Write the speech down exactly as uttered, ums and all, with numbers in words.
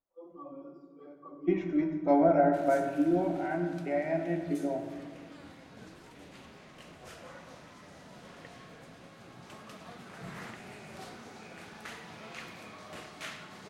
Novels were published with cover art by Leo and Diane Dillon.